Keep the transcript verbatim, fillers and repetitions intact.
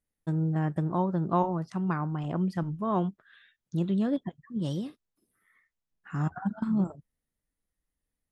từng à, từng ô từng ô rồi xong màu mè um sùm phải không? Vậy tôi nhớ cái thời nó vậy á. Ờ,